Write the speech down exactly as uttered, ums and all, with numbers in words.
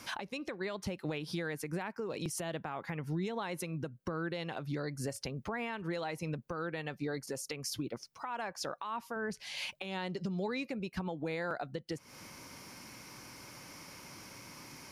I think the real takeaway here is exactly what you said about kind of realizing the burden of your existing brand, realizing the burden of your existing suite of products or offers. And the more you can become aware of the dis-